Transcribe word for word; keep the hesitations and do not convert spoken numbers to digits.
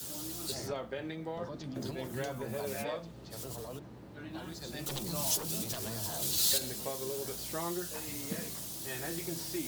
This is our bending board. And then grab the head of the club. Bend the club a little bit stronger. And as you can see,